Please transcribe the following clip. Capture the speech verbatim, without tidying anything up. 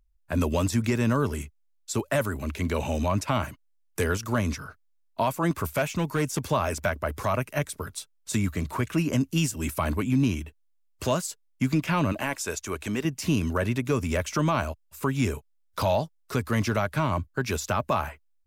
and the ones who get in early so everyone can go home on time. There's Grainger, offering professional-grade supplies backed by product experts so you can quickly and easily find what you need. Plus, you can count on access to a committed team ready to go the extra mile for you. Call, click Grainger dot com, or just stop by.